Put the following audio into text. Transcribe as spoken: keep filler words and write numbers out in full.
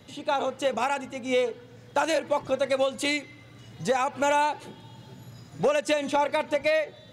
শিকার হচ্ছে ভাড়া দিতে গিয়ে। তাদের পক্ষ থেকে বলছি যে আপনারা বলেছেন সরকার থেকে